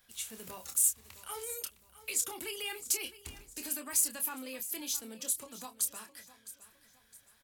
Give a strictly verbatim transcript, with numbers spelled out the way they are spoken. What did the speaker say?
Reach for the box. And it's completely empty, because the rest of the family have finished them and just put the box back.